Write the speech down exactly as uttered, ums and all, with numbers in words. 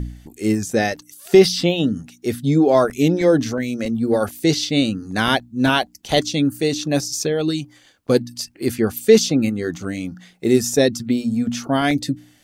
is that fishing, if you are in your dream and you are fishing, not not catching fish necessarily, but if you're fishing in your dream, it is said to be you trying to